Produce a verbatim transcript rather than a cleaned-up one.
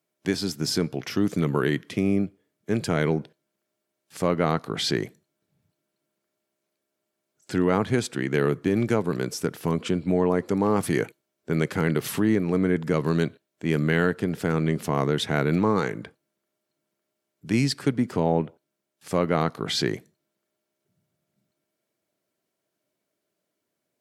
This is the simple truth number eighteen, entitled Phugocracy. Throughout history, there have been governments that functioned more like the mafia than the kind of free and limited government the American founding fathers had in mind. These could be called phugocracy.